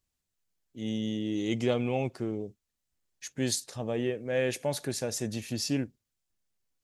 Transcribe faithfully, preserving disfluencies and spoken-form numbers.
et également que je puisse travailler. Mais je pense que c'est assez difficile